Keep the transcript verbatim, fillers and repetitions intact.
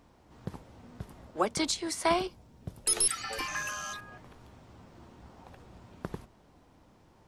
What did you say?